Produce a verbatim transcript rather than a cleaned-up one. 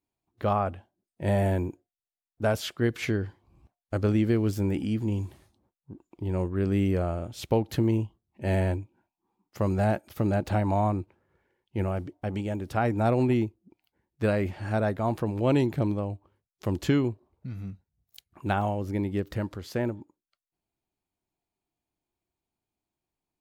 God. And that scripture, I believe it was in the evening, you know, really uh, spoke to me. And from that, from that time on, you know, I, I began to tithe. Not only did I, had I gone from one income though, from two, mm-hmm. now I was going to give ten percent of